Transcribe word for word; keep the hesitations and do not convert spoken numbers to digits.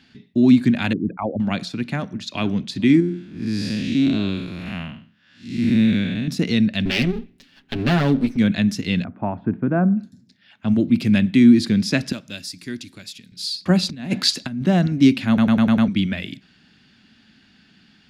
or you can add it without a Microsoft account, which is I want to do. Enter in a name, and now we can go and enter in a password for them. And what we can then do is go and set up their security questions. Press next, and then the account will be made.